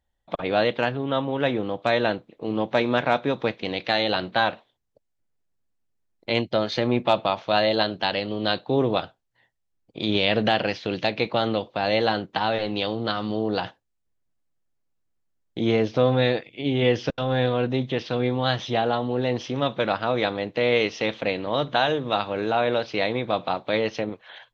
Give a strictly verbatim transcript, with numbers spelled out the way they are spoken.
papá iba detrás de una mula y uno para adelante, uno para ir más rápido, pues tiene que adelantar. Entonces mi papá fue a adelantar en una curva. Y herda, resulta que cuando fue a adelantar venía una mula. Y eso me, y eso mejor dicho, eso vimos hacia la mula encima, pero ajá, obviamente se frenó tal, bajó la velocidad y mi papá pues se